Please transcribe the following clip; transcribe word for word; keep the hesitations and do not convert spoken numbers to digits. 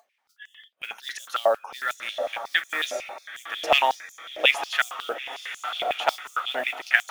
But the three steps are clear out the nucleus, make the tunnel, place the chopper, keep the chopper underneath the capsule.